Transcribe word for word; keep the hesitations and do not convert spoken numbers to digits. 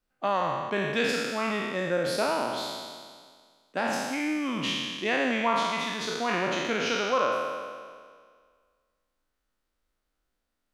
um, been disappointed in themselves. That's huge. The enemy wants to get you disappointed, what you could have, should have, would have.